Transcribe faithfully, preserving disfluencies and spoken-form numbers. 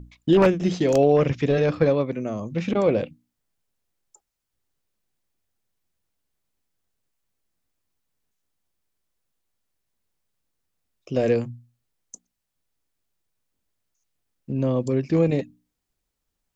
Y igual dije, oh, respirar debajo del agua, pero no, prefiero volar. Claro. No, por último, en el-